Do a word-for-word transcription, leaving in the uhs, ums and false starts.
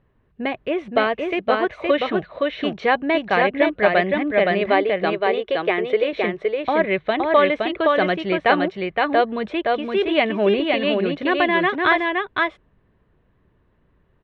मैं इस बात से बहुत खुश हूँ खुश कि जब मैं कार्यक्रम प्रबंधन करने वाली करने वाली के कैंसिलेशन और रिफंड पॉलिसी को समझ लेता समझ लेता हूँ तब मुझे किसी भी अनहोनी योजना बनाना आना